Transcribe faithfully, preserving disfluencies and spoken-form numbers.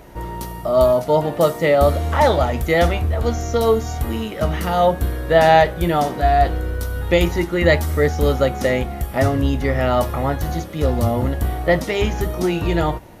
Uh, Bulba Pufftails, I liked it. I mean, that was so sweet of how that, you know, that basically that Crystal is like saying, I don't need your help, I want to just be alone. That basically, you know,